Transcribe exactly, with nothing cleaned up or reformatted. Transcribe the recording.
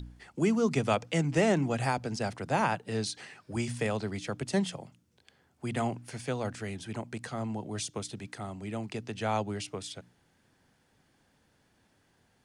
We will give up. And then what happens after that is we fail to reach our potential. We don't fulfill our dreams. We don't become what we're supposed to become. We don't get the job we were supposed to.